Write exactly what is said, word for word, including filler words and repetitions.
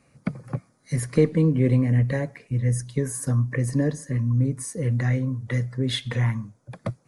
Escaping during an attack, he rescues some prisoners and meets a dying Deathwish Drang.